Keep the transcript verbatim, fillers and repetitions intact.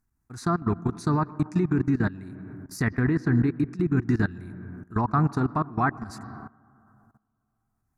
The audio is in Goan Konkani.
वर्सा लोकोत्सवाक इतली गर्दी जाल्ली, सॅटर्डे संडे इतली गर्दी जाल्ली, लोकांक चलपाक वाट नासली.